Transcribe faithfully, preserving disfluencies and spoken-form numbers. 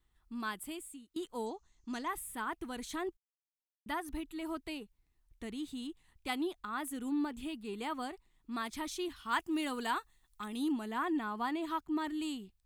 माझे सी ई ओ मला सात वर्षांपूर्वी एकदाच भेटले होते, तरीही त्यांनी आज रूममध्ये गेल्यावर माझ्याशी हात मिळवला आणि मला नावाने हाक मारली.